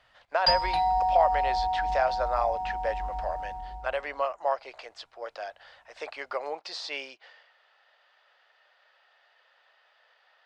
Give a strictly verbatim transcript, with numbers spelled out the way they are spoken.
Not every apartment is a two thousand dollar two-bedroom apartment. Not every market can support that. I think you're going to see